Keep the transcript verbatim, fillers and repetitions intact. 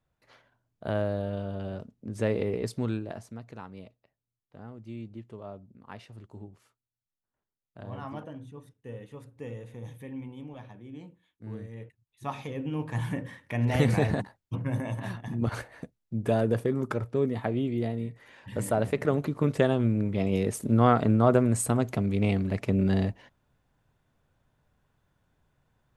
آه زي اسمه الاسماك العمياء. تمام، ودي دي بتبقى عايشه في الكهوف. هو آه انا دي. عامه شفت شفت في فيلم نيمو يا حبيبي، مم. وصحي ابنه كان كان نايم عادي. ما- ده ده فيلم كرتوني يا حبيبي يعني. بس على فكرة ممكن يكون فعلا يعني النوع النوع ده من السمك كان بينام، لكن